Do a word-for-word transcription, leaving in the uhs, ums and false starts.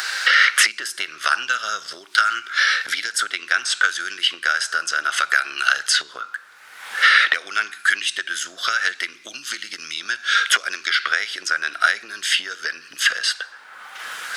zieht es den Wanderer Wotan wieder zu den ganz persönlichen Geistern seiner Vergangenheit zurück. Der unangekündigte Besucher hält den unwilligen Mime zu einem Gespräch in seinen eigenen vier Wänden fest.